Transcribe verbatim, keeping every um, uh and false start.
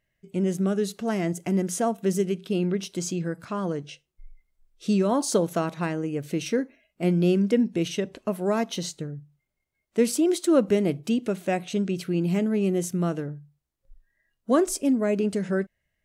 in his mother's plans, and himself visited Cambridge to see her college. He also thought highly of Fisher, and named him Bishop of Rochester. There seems to have been a deep affection between Henry and his mother. Once in writing to her,